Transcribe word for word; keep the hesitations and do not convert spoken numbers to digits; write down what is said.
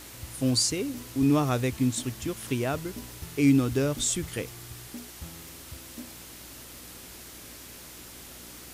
foncé ou noir avec une structure friable et une odeur sucrée.